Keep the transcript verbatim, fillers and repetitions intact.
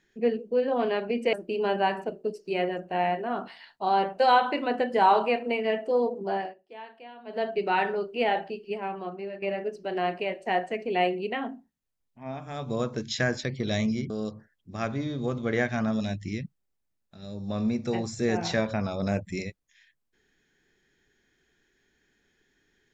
बिल्कुल होना भी चाहिए, हंसी मजाक सब कुछ किया जाता है ना। और तो आप फिर मतलब जाओगे अपने घर तो क्या क्या मतलब डिमांड होगी आपकी कि हाँ मम्मी वगैरह कुछ बना के अच्छा अच्छा खिलाएंगी ना। हाँ हाँ, बहुत अच्छा अच्छा खिलाएंगी तो। भाभी भी बहुत बढ़िया खाना बनाती है। अ, मम्मी तो उससे अच्छा। अच्छा खाना बनाती है।